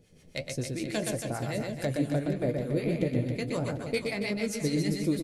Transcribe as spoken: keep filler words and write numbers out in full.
Access भी कर सकता है कहीं पर भी बैठे हुए इंटरनेट के द्वारा। It enables business to